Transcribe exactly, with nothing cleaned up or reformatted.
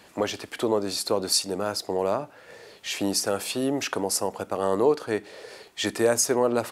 Moi, j'étais plutôt dans des histoires de cinéma à ce moment-là. Je finissais un film, je commençais à en préparer un autre et j'étais assez loin de la fin.